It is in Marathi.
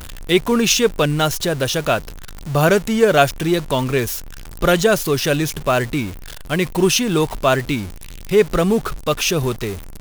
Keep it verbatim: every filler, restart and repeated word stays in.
एकोणीसशे पन्नासच्या दशकात भारतीय राष्ट्रीय काँग्रेस, प्रजा सोशालिस्ट पार्टी आणि कृषी लोक पार्टी हे प्रमुख पक्ष होते.